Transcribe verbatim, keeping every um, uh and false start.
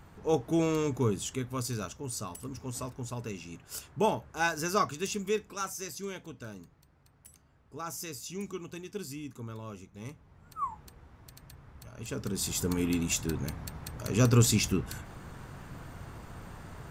ou com coisas? O que é que vocês acham? Com salto. Vamos com salto, com salto é giro. Bom, uh, Zezocas, deixa-me ver que classe S um é que eu tenho. Classe S um que eu não tenho trazido, como é lógico, né? Ah, já trouxe isto, a maioria disto tudo, né? Ah, já trouxe isto tudo.